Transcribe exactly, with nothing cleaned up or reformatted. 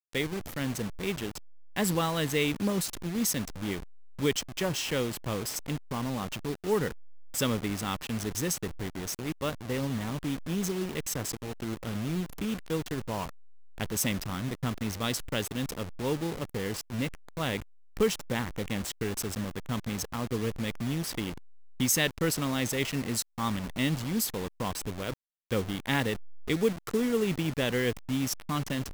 favorite friends and pages, as well as a most recent view, which just shows posts in chronological order. Some of these options existed previously, but they'll now be easily accessible through a new feed filter bar. At the same time, the company's Vice President of Global Affairs, Nick Clegg, pushed back against criticism of the company's algorithmic newsfeed. He said personalization is common and useful across the web, though he added, it would clearly be better if these content